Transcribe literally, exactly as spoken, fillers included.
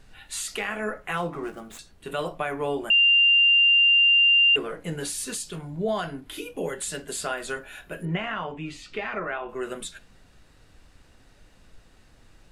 Scatter algorithms developed by Roland in the System one keyboard synthesizer, but now these scatter algorithms